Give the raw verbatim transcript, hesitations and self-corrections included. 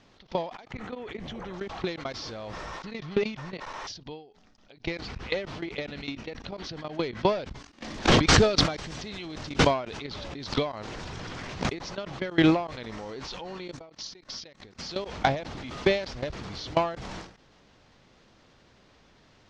First of all, I can go into the Rift Plane myself, leave me invincible against every enemy that comes in my way, but because my continuity mod is, is gone, it's not very long anymore. It's only about six seconds. So I have to be fast, I have to be smart.